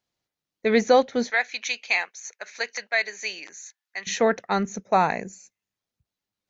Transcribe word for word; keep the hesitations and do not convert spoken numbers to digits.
The result was refugee camps afflicted by disease and short on supplies.